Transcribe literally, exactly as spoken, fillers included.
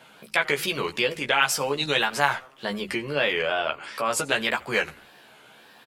Các cái phim nổi tiếng thì đa số những người làm ra là những cái người uh, có rất là nhiều đặc quyền.